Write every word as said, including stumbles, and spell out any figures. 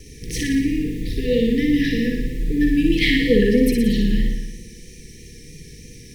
ฉันขอร้องได้ไหมคะมันไม่มีทางอื่นแล้วจริงๆเหรอคะ